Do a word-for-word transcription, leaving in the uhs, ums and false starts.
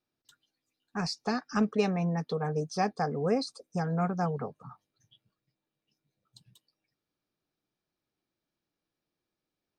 Està àmpliament naturalitzat a l'oest i el nord d'Europa.